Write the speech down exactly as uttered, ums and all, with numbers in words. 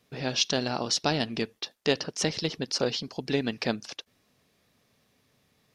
Hersteller aus Bayern gibt, der tatsächlich mit solchen Problemen kämpft.